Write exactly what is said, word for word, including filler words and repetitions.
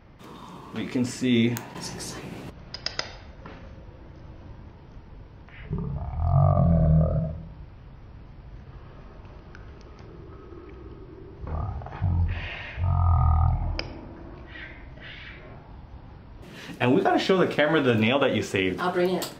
We can see. It's exciting. And we gotta show the camera the nail that you saved. I'll bring it.